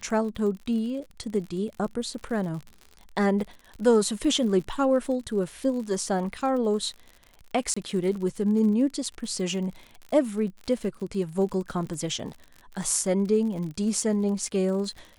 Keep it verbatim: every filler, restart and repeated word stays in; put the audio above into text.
contralto D to the D upper soprano, and, though sufficiently powerful to have filled the San Carlos, executed with the minutest precision every difficulty of vocal composition, ascending and descending scales,